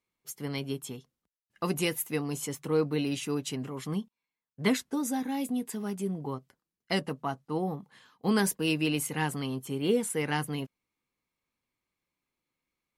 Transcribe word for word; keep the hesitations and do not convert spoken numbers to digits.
собственных детей. В детстве мы с сестрой были еще очень дружны. Да что за разница в один год? Это потом у нас появились разные интересы, разные